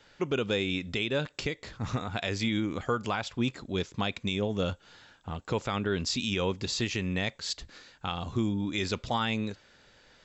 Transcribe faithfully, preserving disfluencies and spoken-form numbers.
A little bit of a data kick, uh, as you heard last week with Mike Neal, the uh, co-founder and C E O of Decision Next, uh, who is applying